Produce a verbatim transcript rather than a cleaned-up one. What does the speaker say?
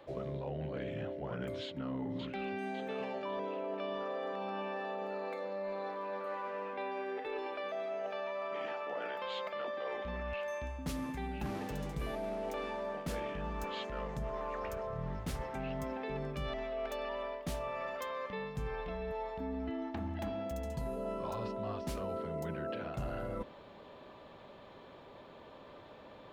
When lonely, when it snows.